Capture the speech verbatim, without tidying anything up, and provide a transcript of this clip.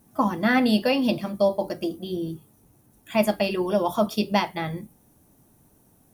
ก่อนหน้านี้ก็ยังเห็นทำตัวปกติดี ใครจะไปรู้เหรอว่าเขาคิดแบบนั้น